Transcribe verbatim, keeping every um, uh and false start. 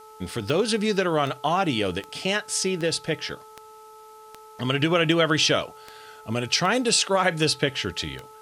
And for those of you that are on audio that can't see this picture, I'm going to do what I do every show. I'm going to try and describe this picture to you.